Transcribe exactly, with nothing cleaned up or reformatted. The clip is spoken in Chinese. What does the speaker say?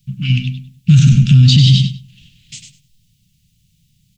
嗯，那好，呃，谢谢。